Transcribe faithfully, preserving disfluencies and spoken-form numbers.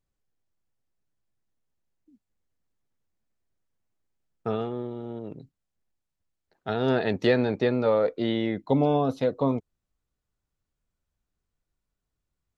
Ah, ah, entiendo, entiendo. ¿Y cómo se, con,